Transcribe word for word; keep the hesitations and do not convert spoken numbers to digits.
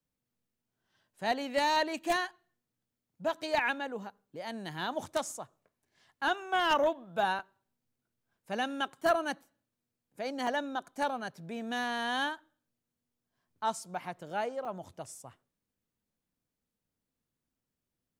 فلذلك بقي عملها لأنها مختصة. أما رب فلما اقترنت فإنها لما اقترنت بما أصبحت غير مختصة.